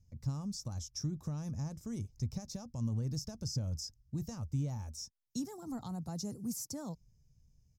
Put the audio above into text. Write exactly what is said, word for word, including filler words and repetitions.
com slash true crime ad free to catch up on the latest episodes without the ads. Even when we're on a budget, we still